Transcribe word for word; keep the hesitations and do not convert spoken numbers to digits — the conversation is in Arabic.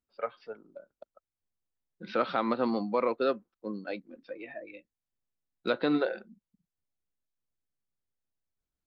الفراخ في ال- الفراخ عامة من بره وكده بتكون أجمل في أي حاجة يعني. لكن